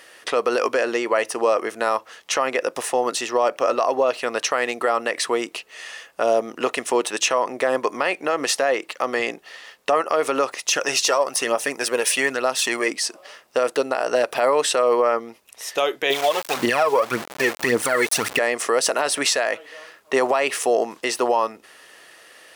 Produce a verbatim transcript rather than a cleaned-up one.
club a little bit of leeway to work with now. Try and get the performances right, put a lot of work in on the training ground next week. Um, looking forward to the Charlton game, but make no mistake, I mean, don't overlook this Charlton team. I think there's been a few in the last few weeks that have done that at their peril, so... Um, Stoke being one of them. Yeah, well, it'll be, it'll be a very tough game for us, and as we say, the away form is the one